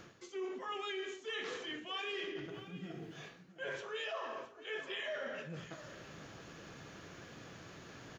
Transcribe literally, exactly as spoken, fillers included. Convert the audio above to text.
Super Lean sixty, buddy! It's real! It's here!